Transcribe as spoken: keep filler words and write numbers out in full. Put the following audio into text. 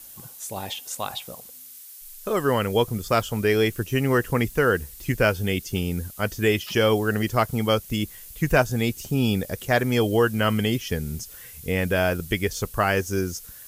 slash slash film. Hello everyone and welcome to Slash Film Daily for January twenty-third, two thousand eighteen. On today's show we're going to be talking about the two thousand eighteen Academy Award nominations and uh, the biggest surprises